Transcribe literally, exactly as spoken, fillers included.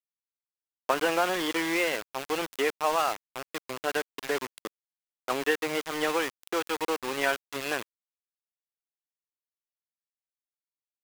언젠가는 이를 위해 정부는 비핵화와 정치 군사적 신뢰 구축, 경제 등의 협력을 실효적으로 논의할 수 있는